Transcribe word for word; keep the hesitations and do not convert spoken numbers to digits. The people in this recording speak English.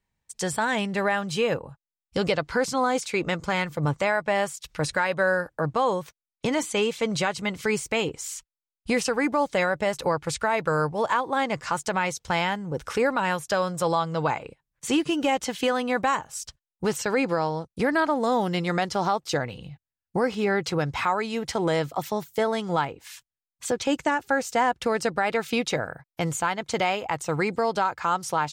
It's designed around you. You'll get a personalized treatment plan from a therapist, prescriber, or both in a safe and judgment-free space. Your Cerebral therapist or prescriber will outline a customized plan with clear milestones along the way, so you can get to feeling your best. With Cerebral, you're not alone in your mental health journey. We're here to empower you to live a fulfilling life. So take that first step towards a brighter future and sign up today at Cerebral.com slash